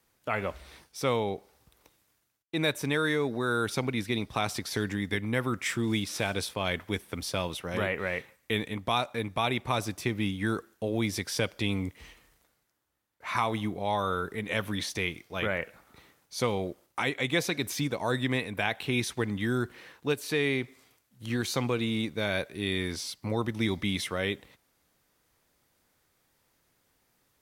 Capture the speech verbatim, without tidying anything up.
All right, go. So in that scenario where somebody's getting plastic surgery, they're never truly satisfied with themselves, right? Right, right. In, in, bo- in body positivity, you're always accepting how you are in every state. Like, right. So I, I guess I could see the argument in that case when you're, let's say you're somebody that is morbidly obese, right?